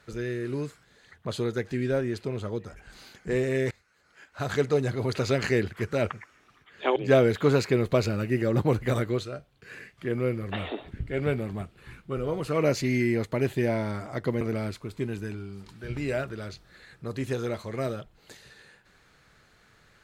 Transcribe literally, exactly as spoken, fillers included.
de luz, más horas de actividad y esto nos agota. Eh, Ángel Toña, ¿cómo estás, Ángel? ¿Qué tal? Ya ves, cosas que nos pasan aquí, que hablamos de cada cosa, que no es normal, que no es normal. Bueno, vamos ahora, si os parece, a, a comer de las cuestiones del, del día, de las noticias de la jornada.